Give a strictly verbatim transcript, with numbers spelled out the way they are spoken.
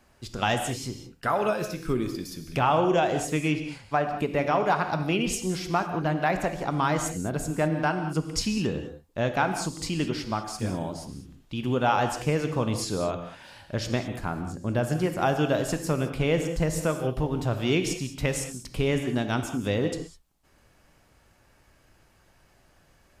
dreißig. Gouda ist die Königsdisziplin. Gouda ist wirklich, weil der Gouda hat am wenigsten Geschmack und dann gleichzeitig am meisten. Ne? Das sind dann, dann subtile, äh, ganz subtile Geschmacksnuancen, ja. die du da als Käsekonnoisseur äh, schmecken kannst. Und da sind jetzt also, da ist jetzt so eine Käsetestergruppe unterwegs, die testet Käse in der ganzen Welt.